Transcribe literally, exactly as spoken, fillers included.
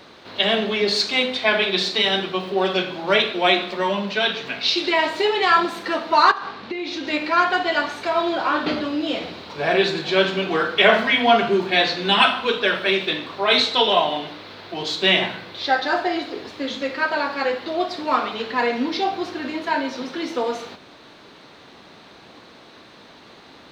And we escaped having to stand before the great white throne judgment. Și de asemenea am scăpat de judecata de la scaunul alb de domnie. That is the judgment where everyone who has not put their faith in Christ alone will stand. Și aceasta este judecata la care toți oamenii care nu și-au pus credința în Iisus Hristos